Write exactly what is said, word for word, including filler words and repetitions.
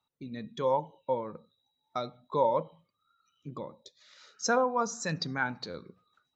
in a dog or a goat. Goat. Sarah was sentimental.